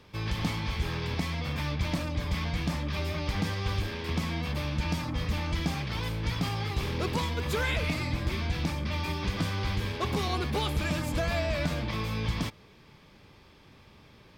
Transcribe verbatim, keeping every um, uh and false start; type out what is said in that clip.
Upon the tree, upon the posted stand.